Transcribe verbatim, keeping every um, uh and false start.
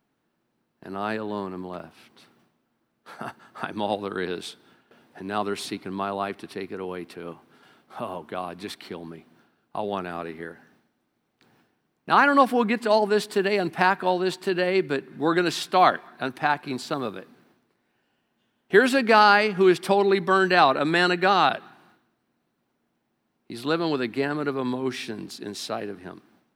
and I alone am left. I'm all there is. And now they're seeking my life to take it away too. Oh, God, just kill me. I want out of here. Now, I don't know if we'll get to all this today, unpack all this today, but we're going to start unpacking some of it. Here's a guy who is totally burned out, a man of God. He's living with a gamut of emotions inside of him.